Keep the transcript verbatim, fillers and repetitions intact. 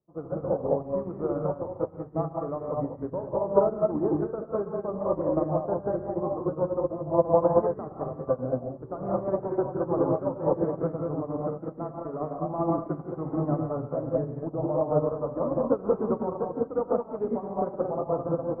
ogłosił, że no to przez piętnaście lat obiecywał, to realizuje, że też to jest zupełnie odmienna koncepcja, którego zgłoszone piętnaście lat temu. Pytanie na tego też rozmawiamy o tej kwestii, rozmawiamy przez piętnaście lat, mamy wszystkich robienia, że będzie budowa nowego stadionu, to też wrócił do koncepcji, która właściwie pan prezydent